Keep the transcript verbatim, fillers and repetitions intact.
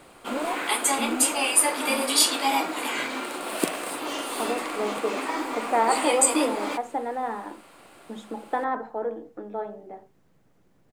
안전한 지하에서 기다려주시기 바랍니다. بس عارفة برضه حاسة ان انا مش مقتنعة بحوار الاونلاين ده.